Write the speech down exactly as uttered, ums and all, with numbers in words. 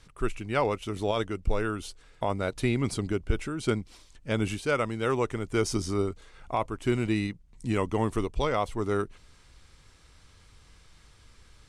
Christian Yelich. There's a lot of good players on that team and some good pitchers. And, and as you said, I mean, they're looking at this as an opportunity, you know, going for the playoffs where they're